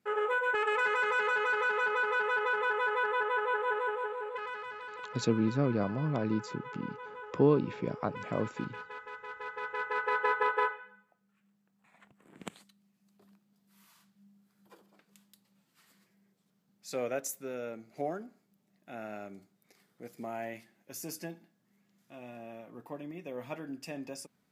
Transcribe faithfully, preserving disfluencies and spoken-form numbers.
As a result, you are more likely to be poor if you are unhealthy. So that's the horn um, with my assistant uh, recording me. There are one hundred ten decibels.